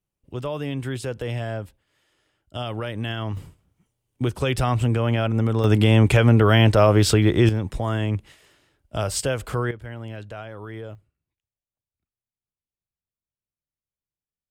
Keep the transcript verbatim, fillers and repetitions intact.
with all the injuries that they have uh, right now, with Klay Thompson going out in the middle of the game, Kevin Durant obviously isn't playing. Uh, Steph Curry apparently has diarrhea.